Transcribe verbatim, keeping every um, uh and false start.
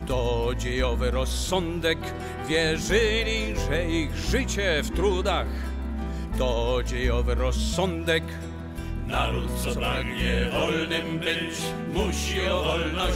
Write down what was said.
To dziejowy rozsądek, wierzyli, że ich życie w trudach. To dziejowy rozsądek. Naród, co pragnie wolnym być, musi o wolność